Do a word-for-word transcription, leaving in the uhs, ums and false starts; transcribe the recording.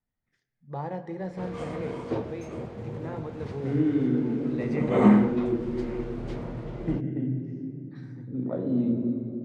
बारह तेरह साल पहले तो भाई कितना मतलब वो हम्म। लेजेंड है। वही